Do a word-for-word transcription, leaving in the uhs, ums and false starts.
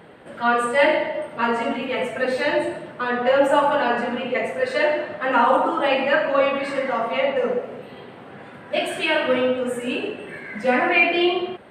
constant, algebraic expressions and terms of an algebraic expression and how to write the coefficient of a term. Next we are going to see generating